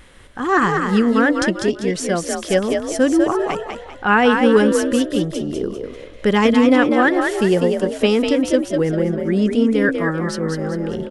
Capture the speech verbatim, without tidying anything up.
Ah, you want to get yourselves killed? So do I. I who am speaking to you. But I do not want to feel the phantoms of women wreathing their arms around me.